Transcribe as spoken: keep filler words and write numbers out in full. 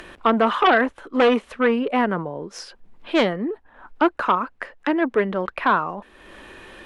On the hearth lay three animals, hen, a cock, and a brindled cow.